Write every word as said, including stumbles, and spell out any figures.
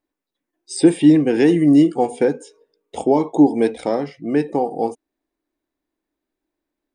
Ce film réunit en fait trois courts-métrages mettant en